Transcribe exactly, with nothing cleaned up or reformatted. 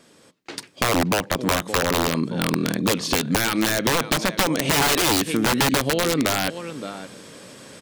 hållbart att vara kvar i en, en guldstrid. Men eh, vi hoppas att de hänger i, för vi vill ha den där